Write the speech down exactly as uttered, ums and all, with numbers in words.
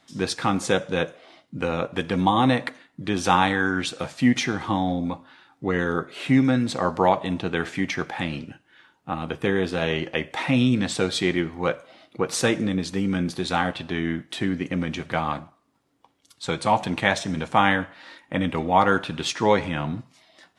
this concept that the, the demonic desires a future home where humans are brought into their future pain. Uh, that there is a, a pain associated with what, what Satan and his demons desire to do to the image of God. So it's often cast him into fire and into water to destroy him.